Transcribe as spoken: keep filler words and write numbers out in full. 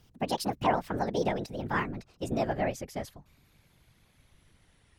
Projection of peril from the libido into the environment is never very successful.